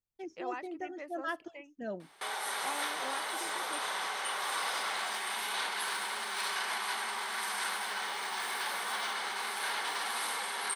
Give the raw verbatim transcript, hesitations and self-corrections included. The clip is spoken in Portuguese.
Eu Pessoas acho que tem tentando chamar pessoas que têm atenção. é, eu acho que tem pessoas